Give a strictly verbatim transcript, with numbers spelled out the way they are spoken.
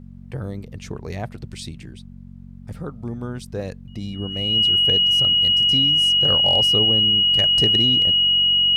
during and shortly after the procedures. I've heard rumors that the remains are fed to some entities that are also in captivity and